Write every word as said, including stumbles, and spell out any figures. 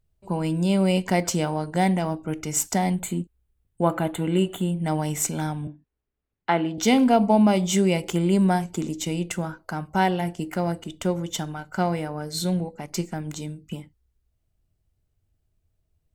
kwa wenyewe kati ya Waganda wa Protestanti, Wakatoliki na Waislamu. Alijenga boma juu ya kilima kilichoitwa Kampala, kikawa kitovu cha makao ya wazungu katika mji mpya.